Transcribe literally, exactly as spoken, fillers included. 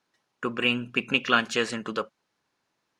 to bring picnic lunches into the